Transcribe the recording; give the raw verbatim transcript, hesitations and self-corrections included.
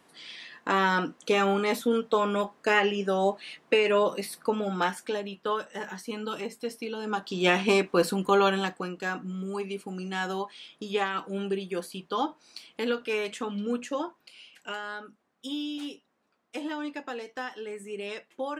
Um, que aún es un tono cálido, pero es como más clarito, haciendo este estilo de maquillaje, pues un color en la cuenca muy difuminado y ya un brillosito. Es lo que he hecho mucho. Um, y es la única paleta, les diré, porque